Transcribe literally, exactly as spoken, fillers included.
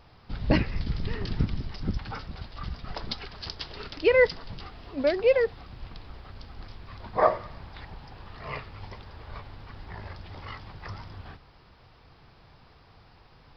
Get her! You better get her!